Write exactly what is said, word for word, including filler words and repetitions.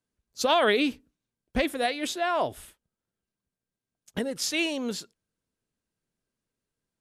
Sorry, pay for that yourself. And it seems